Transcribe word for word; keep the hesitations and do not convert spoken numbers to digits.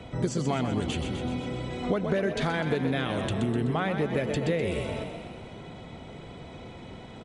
This is Lionel Richie. What better time than now to be reminded that today